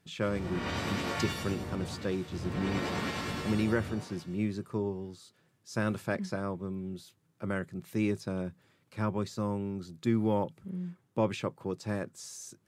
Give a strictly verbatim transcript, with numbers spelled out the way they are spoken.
showing the different kind of stages of music. I mean, he references musicals, sound effects mm. albums, American theatre, cowboy songs, doo-wop, mm. barbershop quartets.